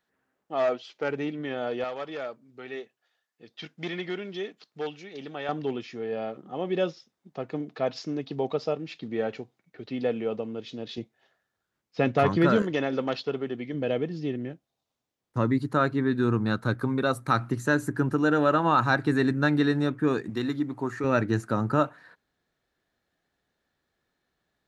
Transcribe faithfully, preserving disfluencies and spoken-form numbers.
Abi süper değil mi ya? Ya var ya böyle e, Türk birini görünce futbolcu elim ayağım dolaşıyor ya. Ama biraz takım karşısındaki boka sarmış gibi ya. Çok kötü ilerliyor adamlar için her şey. Sen takip ediyor Kanka musun genelde maçları, böyle bir gün beraber izleyelim ya. tabii ki takip ediyorum ya. Takım biraz taktiksel sıkıntıları var ama herkes elinden geleni yapıyor. Deli gibi koşuyor herkes kanka.